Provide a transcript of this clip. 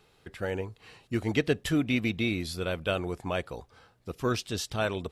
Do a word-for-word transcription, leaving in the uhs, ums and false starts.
training, you can get the two D V Ds that I've done with Michael. The first is titled